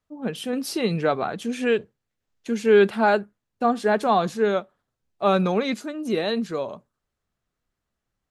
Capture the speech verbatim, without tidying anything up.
我很生气，你知道吧？就是就是他当时还正好是呃农历春节，你知道。